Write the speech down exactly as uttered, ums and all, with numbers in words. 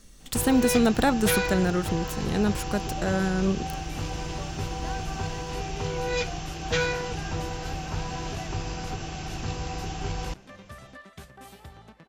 Czasami to są naprawdę subtelne różnice, nie? Na przykład um...